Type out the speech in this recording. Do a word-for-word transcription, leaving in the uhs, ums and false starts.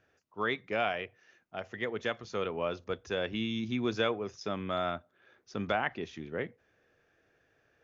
great guy. I forget which episode it was, but uh, he he was out with some uh, some back issues, right?